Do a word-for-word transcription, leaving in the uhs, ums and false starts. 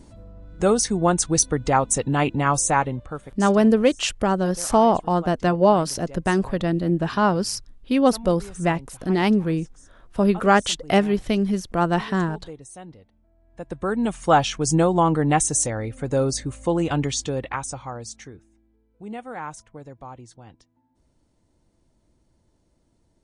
Those who once whispered doubts at night now sat in perfect Now when the rich brother saw all that there was at the banquet and in the house, he was both vexed and angry, for he grudged everything his brother had. That the burden of flesh was no longer necessary for those who fully understood Asahara's truth. We never asked where their bodies went.